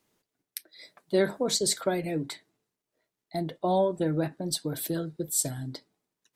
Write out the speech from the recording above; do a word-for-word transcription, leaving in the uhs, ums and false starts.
Their horses cried out, and all their weapons were filled with sand.